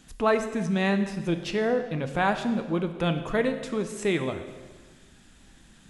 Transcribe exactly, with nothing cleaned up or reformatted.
spliced his man to the chair in a fashion that would have done credit to a sailor.